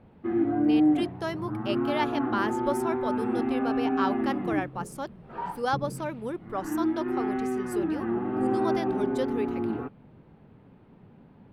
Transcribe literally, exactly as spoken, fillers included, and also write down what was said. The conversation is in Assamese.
নেতৃত্বই মোক একেৰাহে পাঁচ বছৰ পদোন্নতিৰ বাবে আওকাণ কৰাৰ পাছত যোৱা বছৰ মোৰ প্ৰচণ্ড খং উঠিছিল যদিও কোনোমতে ধৈৰ্য ধৰি থাকিলোঁ।